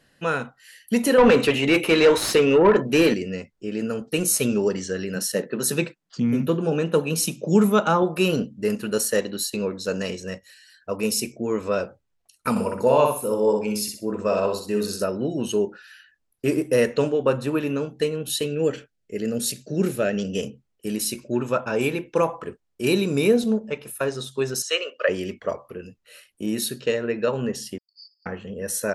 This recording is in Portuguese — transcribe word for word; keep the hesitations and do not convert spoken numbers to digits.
uma... Literalmente, eu diria que ele é o senhor dele, né? Ele não tem senhores ali na série, porque você vê que em Sim. todo momento alguém se curva a alguém dentro da série do Senhor dos Anéis, né? Alguém se curva a Morgoth, ou alguém se curva aos deuses da luz, ou... e- é, Tom Bombadil, ele não tem um senhor, ele não se curva a ninguém, ele se curva a ele próprio. Ele mesmo é que faz as coisas serem para ele próprio, né? E isso que é legal nesse personagem, essa